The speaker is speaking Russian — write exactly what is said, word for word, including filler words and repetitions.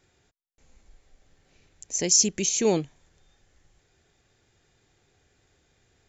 соси писюн